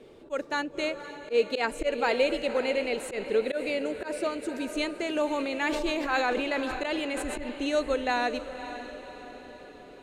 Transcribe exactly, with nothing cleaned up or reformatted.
Importante eh, que hacer valer y que poner en el centro. Creo que nunca son suficientes los homenajes a Gabriela Mistral y en ese sentido con la